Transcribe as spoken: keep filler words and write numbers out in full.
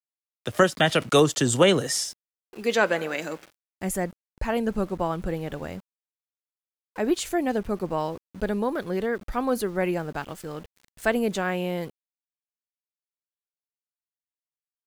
The first matchup goes to Zweilous. Good job anyway, Hope, I said, patting the Pokeball and putting it away. I reached for another Pokeball, but a moment later, Prom was already on the battlefield, fighting a giant...